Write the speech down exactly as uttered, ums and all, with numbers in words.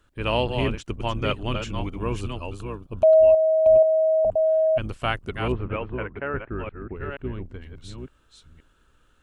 It all hinged upon that luncheon with Roosevelt, and the fact that Roosevelt had a character of doing things.